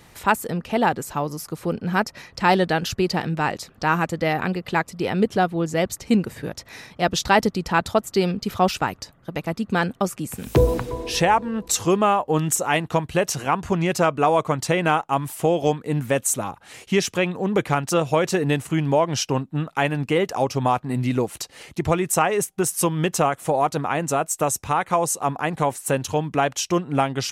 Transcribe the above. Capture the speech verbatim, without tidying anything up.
Fass im Keller des Hauses gefunden hat, Teile dann später im Wald. Da hatte der Angeklagte die Ermittler wohl selbst hingeführt. Er bestreitet die Tat trotzdem, die Frau schweigt. Rebecca Diekmann aus Gießen. Scherben, Trümmer und ein komplett ramponierter blauer Container am Forum in Wetzlar. Hier sprengen Unbekannte heute in den frühen Morgenstunden einen Geldautomaten in die Luft. Die Polizei ist bis zum Mittag vor Ort im Einsatz. Das Parkhaus am Einkaufszentrum bleibt stundenlang gesperrt.